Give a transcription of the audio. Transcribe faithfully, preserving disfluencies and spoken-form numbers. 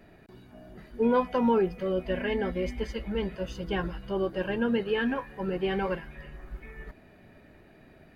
Un automóvil todoterreno de este segmento se llama todoterreno mediano o mediano grande.